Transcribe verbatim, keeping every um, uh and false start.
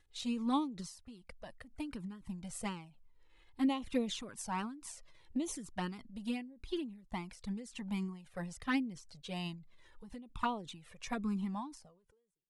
She longed to speak, but could think of nothing to say. And after a short silence, Missus Bennet began repeating her thanks to Mister Bingley for his kindness to Jane, with an apology for troubling him also with